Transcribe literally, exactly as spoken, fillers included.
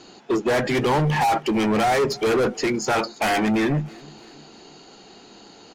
is that you don't have to memorize whether things are feminine.